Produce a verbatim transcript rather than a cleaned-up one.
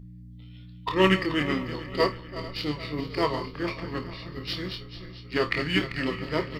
Crònicament endeutat, s'enfrontava amb tres problemes financers i aclaria que la privat